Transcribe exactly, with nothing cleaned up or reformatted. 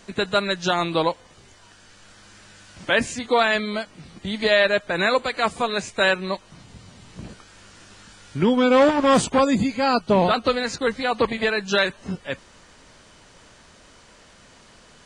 danneggiandolo. Persico M, Piviere, Penelope K all'esterno. Numero uno squalificato. Intanto viene squalificato Piviere Jet e